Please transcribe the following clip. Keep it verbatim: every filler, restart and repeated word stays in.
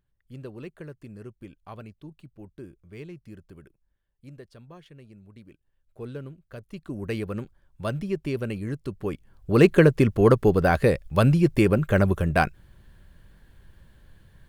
இந்த உலைக்களத்தின் நெருப்பில் அவனைத் தூக்கிப் போட்டு வேலை தீர்த்துவிடு இந்தச் சம்பாஷணையின் முடிவில் கொல்லனும் கத்திக்கு உடையவனும் வந்தியத்தேவனை இழுத்துப் போய் உலைக்களத்தில் போடப் போவதாக வந்தியத்தேவன் கனவு கண்டான்.